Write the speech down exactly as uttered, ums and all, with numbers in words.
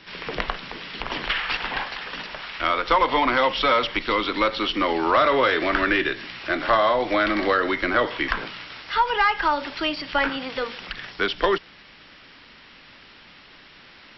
Now, the telephone helps us because it lets us know right away when we're needed and how, when, and where we can help people. How would I call the police if I needed them? This post...